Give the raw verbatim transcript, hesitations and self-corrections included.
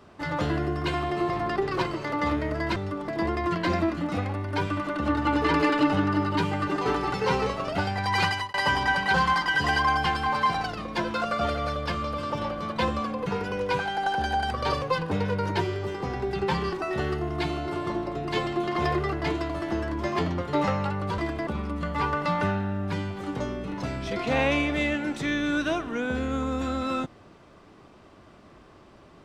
She came into the room.